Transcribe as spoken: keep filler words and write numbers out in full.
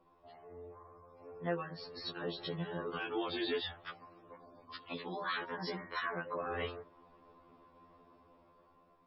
No one's supposed to know. And what is it? It all happens in Paraguay.